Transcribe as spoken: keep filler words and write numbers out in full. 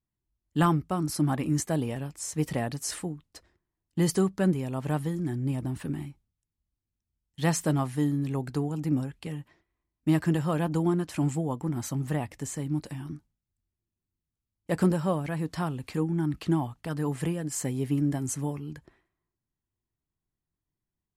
Lampan som hade installerats vid trädets fot lyste upp en del av ravinen nedanför mig. Resten av vyn låg dold i mörker, men jag kunde höra dånet från vågorna som vräkte sig mot ön. Jag kunde höra hur tallkronan knakade och vred sig i vindens våld.